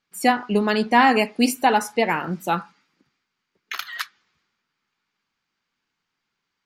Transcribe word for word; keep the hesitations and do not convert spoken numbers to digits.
l'umanità riacquista la speranza.